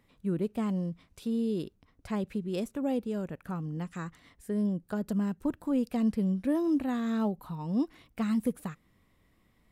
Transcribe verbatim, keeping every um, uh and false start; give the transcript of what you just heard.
อยู่ด้วยกันที่ ไทย พี บี เอส เรดิโอ ดอท คอม นะคะซึ่งก็จะมาพูดคุยกันถึงเรื่องราวของการศึกษา